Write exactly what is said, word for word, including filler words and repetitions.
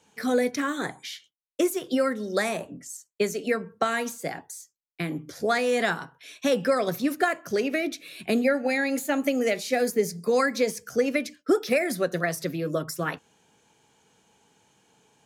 décolletage? Is it your legs? Is it your biceps? And play it up. Hey, girl, if you've got cleavage and you're wearing something that shows this gorgeous cleavage, who cares what the rest of you looks like?